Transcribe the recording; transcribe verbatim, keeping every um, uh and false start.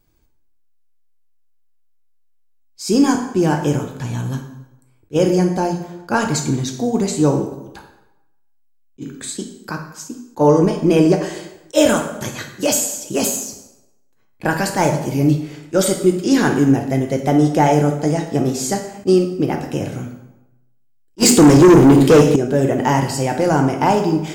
Sinappia erottajalla. Perjantai kahdeskymmeneskuudes joulukuuta. Yksi, kaksi, kolme, neljä. Erottaja. Jes, jes. Rakas päiväkirjani, jos et nyt ihan ymmärtänyt, että mikä erottaja ja missä, niin minäpä kerron. Istumme juuri nyt keittiön pöydän ääressä ja pelaamme äidin